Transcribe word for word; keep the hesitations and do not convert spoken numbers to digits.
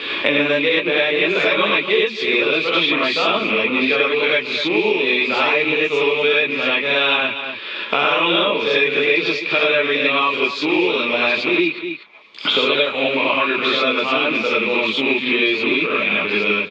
And then getting back in, I know my kids feel it, especially my son. Like, when he's got to go back to school, the anxiety hits a little bit, and he's like, ah, I don't know, because they just cut everything off with school in the last week. So they're home one hundred percent of the time instead of going to school a few days a week right now, because